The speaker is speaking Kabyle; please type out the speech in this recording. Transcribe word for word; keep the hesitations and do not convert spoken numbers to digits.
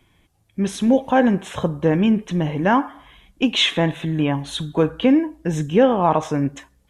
Mesmuqqalent txeddamin n tmehla i yecfan fell-i, seg wakken zgiɣ ɣer-sent.